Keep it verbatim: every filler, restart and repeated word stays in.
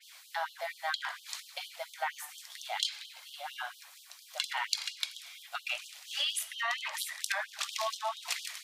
Uh, they're not in the plastic yet. The, uh, the pack. Okay, these packs are called